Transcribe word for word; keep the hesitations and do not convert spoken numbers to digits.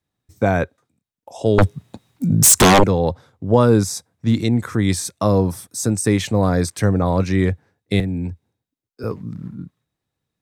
that whole scandal was the increase of sensationalized terminology in uh,